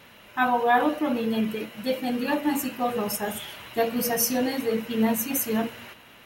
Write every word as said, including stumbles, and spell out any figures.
Abogado prominente, defendió a Francisco Rosas de acusaciones de financiación.